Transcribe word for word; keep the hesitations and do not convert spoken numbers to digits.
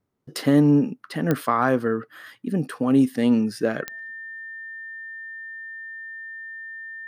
ten, ten or five or even twenty things that